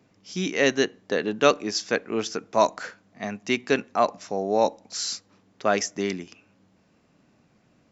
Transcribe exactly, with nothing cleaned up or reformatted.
he added that the dog is fed roasted pork and taken out for walks twice daily